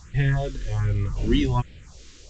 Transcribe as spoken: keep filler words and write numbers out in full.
ahead and reload.